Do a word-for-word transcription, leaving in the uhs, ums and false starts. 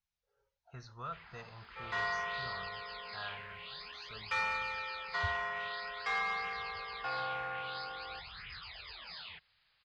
His work there included Sion and Sojourn.